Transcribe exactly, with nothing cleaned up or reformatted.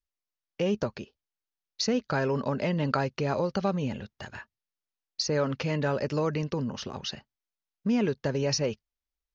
Ei toki. Seikkailun on ennen kaikkea oltava miellyttävä. Se on Kendall et Lordin tunnuslause. Miellyttäviä seikkoja.